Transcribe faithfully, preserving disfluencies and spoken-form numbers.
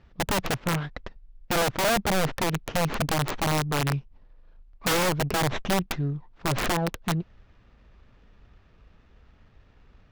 but that's a fact. And if I brought a good case against anybody, I have against you two for assault and